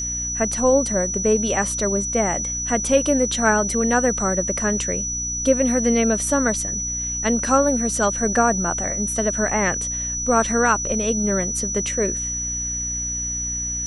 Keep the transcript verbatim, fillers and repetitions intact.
had told her the baby Esther was dead, had taken the child to another part of the country, given her the name of Summerson, and calling herself her godmother instead of her aunt, brought her up in ignorance of the truth.